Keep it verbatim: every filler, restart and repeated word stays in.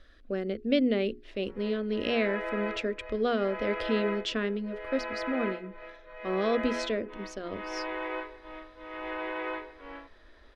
when at midnight, faintly on the air from the church below, there came the chiming of Christmas morning, all bestirred themselves.